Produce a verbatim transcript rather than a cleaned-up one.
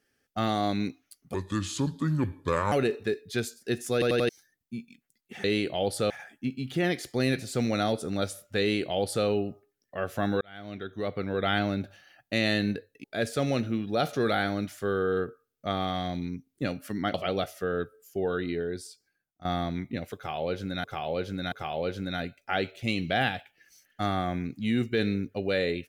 Um, but there's something about it that just, it's like, like they also, you, you can't explain it to someone else unless they also are from Rhode Island or grew up in Rhode Island. And as someone who left Rhode Island for, um, you know, for myself, I left for four years, um, you know, for college, and then I college, and then I college, and then I, I came back. Um, you've been away